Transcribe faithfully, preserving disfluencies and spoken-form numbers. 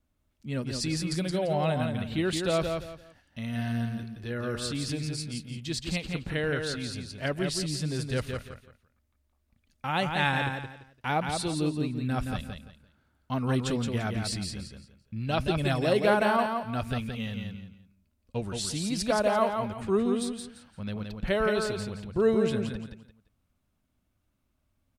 you know, the you know, season's going to go on, and I'm going to hear stuff, stuff and there are seasons, you, you just can't compare seasons. Every season is different. I had absolutely nothing on Rachel and Gabby's season. Nothing in L A got out, nothing in overseas got out on the cruise, when they went to Paris, and they went to Bruges, and